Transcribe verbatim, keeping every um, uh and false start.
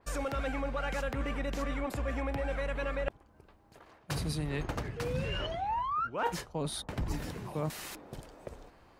Assuming I'm a human, what I gotta do to get it through to you? I'm superhuman, innovative, and I made it. This is in it. What? Close. Go.